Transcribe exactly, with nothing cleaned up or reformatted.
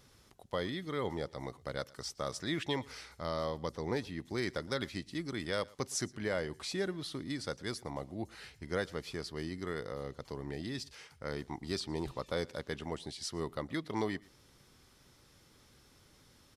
покупаю игры, у меня там их порядка ста с лишним, в батл точка нет, Uplay и так далее. Все эти игры я подцепляю к сервису и, соответственно, могу играть во все свои игры, которые у меня есть, если мне не хватает, опять же, мощности своего компьютера. Ну и